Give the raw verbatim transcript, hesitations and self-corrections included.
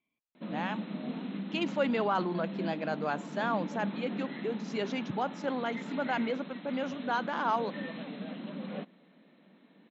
Né. Quem foi meu aluno aqui na graduação, sabia que eu eu dizia: "Gente, bota o celular em cima da mesa pra pra me ajudar a dar aula".